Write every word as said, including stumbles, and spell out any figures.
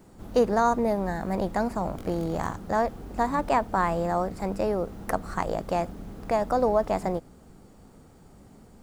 อีกรอบนึงอ่ะมันอีกตั้งสองปีอ่ะแล้วแล้วถ้าแกไปแล้วฉันจะอยู่กับใครอ่ะแกแกก็รู้ว่าแกสนิท